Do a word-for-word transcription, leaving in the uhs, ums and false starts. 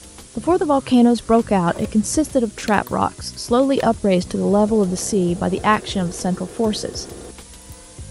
Before the volcanoes broke out, it consisted of trap rocks, slowly upraised to the level of the sea by the action of central forces.